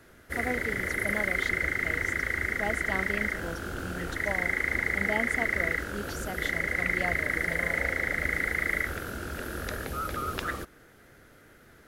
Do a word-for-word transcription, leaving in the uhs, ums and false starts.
Cover these with another sheet of paste. Press down the intervals between each ball, and then separate each section from the other with a knife.